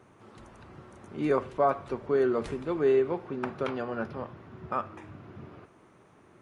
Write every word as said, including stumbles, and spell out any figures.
Io ho fatto quello che dovevo, quindi torniamo un attimo a